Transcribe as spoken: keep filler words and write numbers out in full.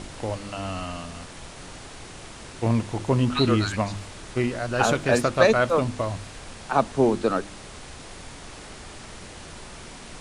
con, uh, con, con il turismo. Qui adesso al, che è stato aperto un po'. Appunto, no.